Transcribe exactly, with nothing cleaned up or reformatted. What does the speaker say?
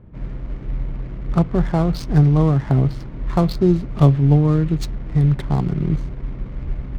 Upper House and Lower House, Houses of Lords and Commons.